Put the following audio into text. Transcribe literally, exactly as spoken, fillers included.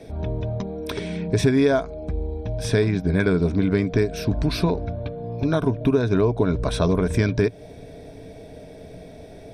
Ese día, seis de enero de dos mil veinte, supuso una ruptura desde luego con el pasado reciente